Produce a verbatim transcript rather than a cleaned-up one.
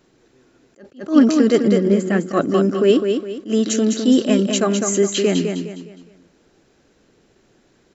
The people included in the list are Godwin Kueh, Lee Choon Kee, and Chong Tze Chien.